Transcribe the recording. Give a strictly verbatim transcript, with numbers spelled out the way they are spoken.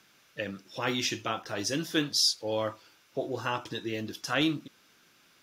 um, why you should baptize infants, or what will happen at the end of time.